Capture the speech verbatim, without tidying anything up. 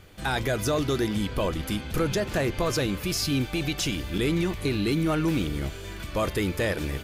A Gazzoldo degli Ippoliti progetta e posa infissi in P V C, legno e legno alluminio, porte interne,